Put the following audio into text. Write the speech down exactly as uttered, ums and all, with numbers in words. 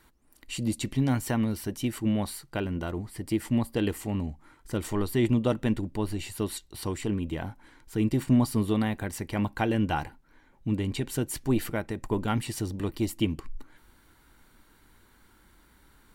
Și disciplina înseamnă să ții frumos calendarul, să ții frumos telefonul, să-l folosești nu doar pentru poze și social media, să intri frumos în zona aia care se cheamă calendar, unde începi să-ți pui, frate, program și să-ți blochezi timp.